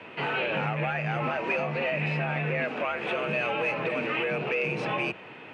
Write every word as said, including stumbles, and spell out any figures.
All right, all right, we over here at Shine Air Party on there. We're doing the real big speed.